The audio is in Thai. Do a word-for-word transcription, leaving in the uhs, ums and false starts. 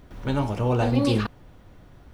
ไม่ต้องขอโทษแล้วจริง